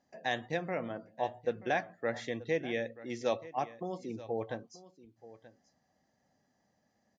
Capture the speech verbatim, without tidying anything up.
and temperament of the Black Russian Terrier is of utmost importance.